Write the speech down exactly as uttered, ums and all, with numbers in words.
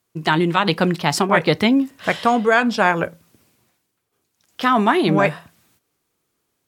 dans l'univers des communications ouais. marketing. Fait que ton brand gère-le. Quand même. Oui.